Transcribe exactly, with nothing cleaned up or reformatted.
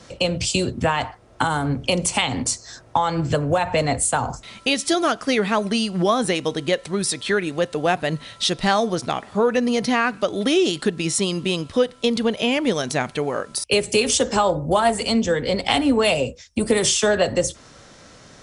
impute that um, intent on the weapon itself. It's still not clear how Lee was able to get through security with the weapon. Chappelle was not hurt in the attack, but Lee could be seen being put into an ambulance afterwards. If Dave Chappelle was injured in any way, you could assure that this